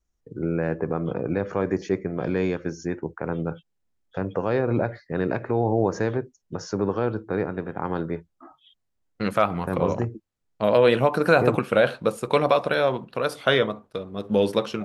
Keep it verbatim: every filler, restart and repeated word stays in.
اللي تبقى م- اللي هي فرايدي تشيكن مقلية في الزيت والكلام ده. فاهم؟ تغير الأكل، يعني الأكل هو هو ثابت بس بتغير الطريقة اللي بيتعمل بيها. أمم، فاهمك فاهم اه. قصدي؟ اه اه، يعني هو كده كده كده. هتاكل فراخ، بس كلها بقى طريقه بطريقه صحيه، ما ت- ما تبوظلكش